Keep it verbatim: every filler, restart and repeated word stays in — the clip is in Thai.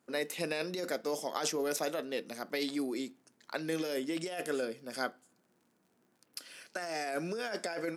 ใน tenant เดียวกับตัวของ azure website ดอท เน็ต นะครับไปอยู่อีกอันนึงเลยแยกๆกันเลยนะครับแต่เมื่อกลายเป็น